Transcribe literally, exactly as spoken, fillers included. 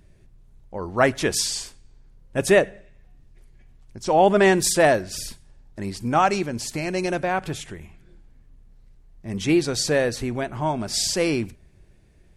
or righteous. That's it. It's all the man says. And he's not even standing in a baptistry. And Jesus says he went home a saved